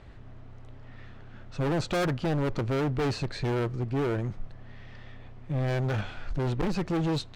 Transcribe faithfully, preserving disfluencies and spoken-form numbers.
So we're going to start again with the very basics here of the gearing, and there's basically just